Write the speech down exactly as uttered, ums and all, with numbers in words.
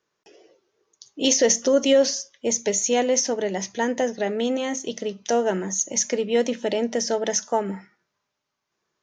Hizo estudios especiales sobre las plantas gramíneas y criptógamas, escribió diferentes obras como